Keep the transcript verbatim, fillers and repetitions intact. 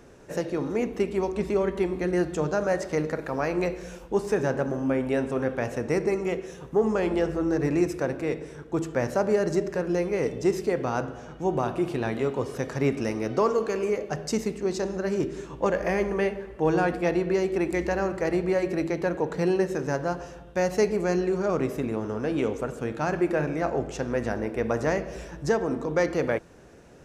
जैसे कि उम्मीद थी कि वो किसी और टीम के लिए चौदह मैच खेलकर कमाएंगे, उससे ज़्यादा मुंबई इंडियंस उन्हें पैसे दे देंगे। मुंबई इंडियंस उन्हें रिलीज़ करके कुछ पैसा भी अर्जित कर लेंगे, जिसके बाद वो बाकी खिलाड़ियों को उससे ख़रीद लेंगे। दोनों के लिए अच्छी सिचुएशन रही और एंड में पोलार्ड कैरिबियाई क्रिकेटर है और कैरिबियाई क्रिकेटर को खेलने से ज़्यादा पैसे की वैल्यू है और इसीलिए उन्होंने ये ऑफ़र स्वीकार भी कर लिया ऑक्शन में जाने के बजाय, जब उनको बैठे बैठे